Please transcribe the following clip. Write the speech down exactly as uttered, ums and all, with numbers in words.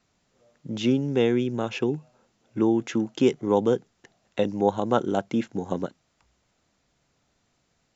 Jean Mary Marshall Loh Choo Kiat Robert and Mohamed Latiff Mohamed